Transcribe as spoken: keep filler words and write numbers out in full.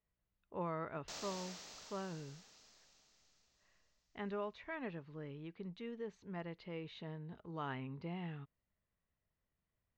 or a full close. And alternatively, you can do this meditation lying down.